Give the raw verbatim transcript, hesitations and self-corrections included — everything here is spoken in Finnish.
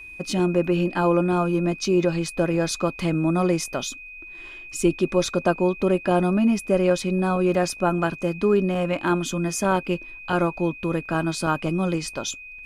Jambebihin aulo naujime chiidohistoriosko temmunolistos. Sikki poskota kulttuurikaano ministeriösin naujidas pangvarte duineeve amsunne saaki aro kulttuurikaano saakengolistos.